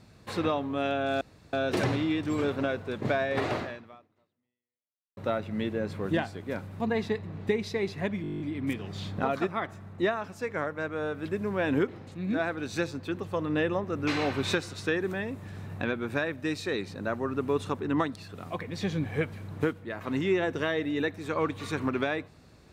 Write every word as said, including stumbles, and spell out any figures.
Amsterdam, uh, zijn we hier, doen we vanuit de pijp en watergasmontage midden enzovoort. Ja. Stuk, ja. Van deze D C's hebben jullie inmiddels. Dat nou, gaat dit, hard. Ja, het gaat zeker hard. We hebben, dit noemen wij een hub. Mm-hmm. Daar hebben we er zesentwintig van in Nederland. Daar doen we ongeveer zestig steden mee. En we hebben vijf D C's en daar worden de boodschappen in de mandjes gedaan. Oké, okay, dit is dus een hub. Hub, ja. Van hieruit rijden die elektrische autootjes zeg maar de wijk.